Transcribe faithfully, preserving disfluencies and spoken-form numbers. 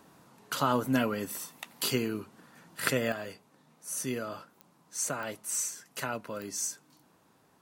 Clawdd newydd, ciw, chaeau, suo, saets, cowbois.